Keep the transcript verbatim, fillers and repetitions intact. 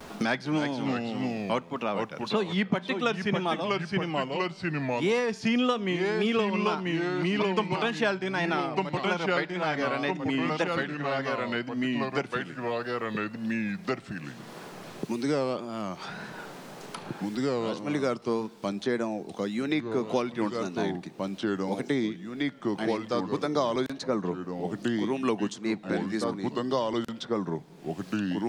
Maximum output రావాలి. So ఈ particular సినిమాలో సినిమాలో ఏ సీన్ లో మీ మీలో ఉన్న మీలో పొటెన్షియాలిటీని ఆయన బయటికి రాగారనేది మీ ఇద్దరు బయటికి రాగారనేది మీ ఇద్దరు బయటికి రాగారనేది మీ ఇద్దరు ఫీలింగ్. ముందుగా ముందుగా రాజమౌళి గారితో పనిచేయడం ఒక యూనిక్ క్వాలిటీ ఉంటుంది ఆయనకి. పనిచేయడం ఒకటి యూనిక్ క్వాలిటీ, అద్భుతంగా ఆలోచించగలరు. ఒకటి రూమ్ లో కూర్చుని అద్భుతంగా ఆలోచించగలరు. ఒకటి